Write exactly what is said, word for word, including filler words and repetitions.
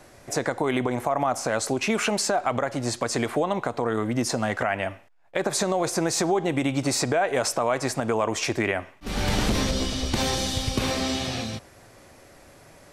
какой-либо информации о случившемся, обратитесь по телефонам, которые вы видите на экране. Это все новости на сегодня. Берегите себя и оставайтесь на Беларусь четыре.